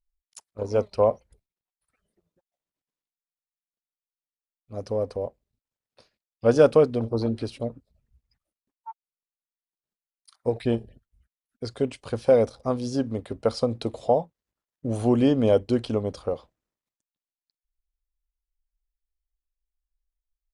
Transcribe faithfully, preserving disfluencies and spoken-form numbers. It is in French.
Vas-y, à toi. À toi, à toi. Vas-y, à toi de me poser une question. Ok. Est-ce que tu préfères être invisible mais que personne te croit ou voler mais à deux kilomètres heure?